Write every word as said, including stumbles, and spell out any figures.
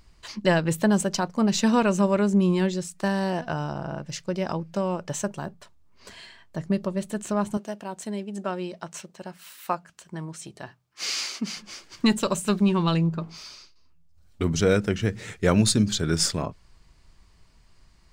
Vy jste na začátku našeho rozhovoru zmínil, že jste uh, ve Škodě Auto deset let. Tak mi povězte, co vás na té práci nejvíc baví a co teda fakt nemusíte. Něco osobního malinko. Dobře, takže já musím předeslat,